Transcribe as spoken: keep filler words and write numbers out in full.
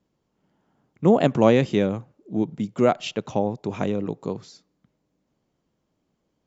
No employer here would begrudge the call to hire locals